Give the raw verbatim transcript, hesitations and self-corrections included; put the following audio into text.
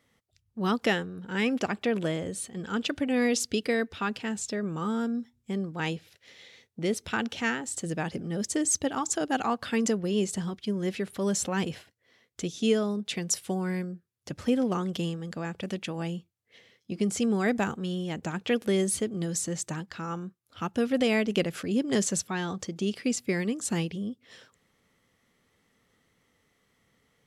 Welcome. I'm Doctor Liz, an entrepreneur, speaker, podcaster, mom, and wife. This podcast is about hypnosis, but also about all kinds of ways to help you live your fullest life, to heal, transform, to play the long game and go after the joy. You can see more about me at d r liz hypnosis dot com. Hop over there to get a free hypnosis file to decrease fear and anxiety.